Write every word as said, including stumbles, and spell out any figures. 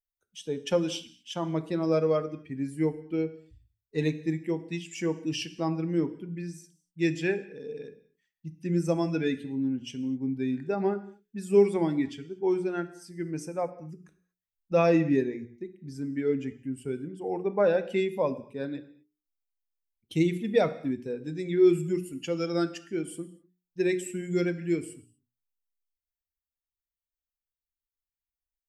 İşte çalışan makineler vardı, priz yoktu, elektrik yoktu, hiçbir şey yoktu, ışıklandırma yoktu. Biz gece e, gittiğimiz zaman da belki bunun için uygun değildi ama biz zor zaman geçirdik. O yüzden ertesi gün mesela atladık. Daha iyi bir yere gittik. Bizim bir önceki gün söylediğimiz. Orada bayağı keyif aldık. Yani keyifli bir aktivite. Dediğin gibi özgürsün. Çadırdan çıkıyorsun. Direkt suyu görebiliyorsun.